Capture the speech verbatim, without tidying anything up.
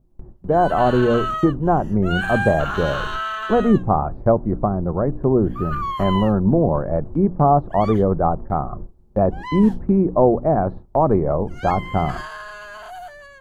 Bad audio should not mean a bad day. Let E P O S help you find the right solution and learn more at E P O S audio dot com. That's E P O S audio dot com.